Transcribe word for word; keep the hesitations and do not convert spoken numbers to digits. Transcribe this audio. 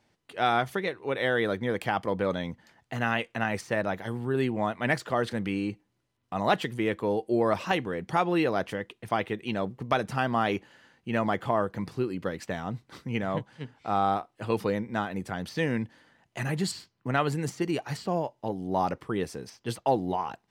uh, I forget what area, like near the Capitol building. And I and I said, like, I really want, my next car is going to be an electric vehicle or a hybrid, probably electric. If I could, you know, by the time I, you know, my car completely breaks down, you know, uh, hopefully not anytime soon. And I just, when I was in the city, I saw a lot of Priuses, just a lot.